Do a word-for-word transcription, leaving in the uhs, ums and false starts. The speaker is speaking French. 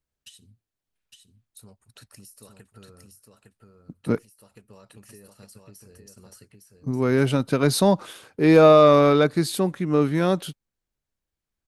Justement, pour toute l'histoire qu'elle peut, toute l'histoire qu'elle peut, Ouais. toute l'histoire qu'elle peut raconter à travers ce film, c'est- ça m'intrigue. Voyage intéressant. Et euh, la question qui me vient,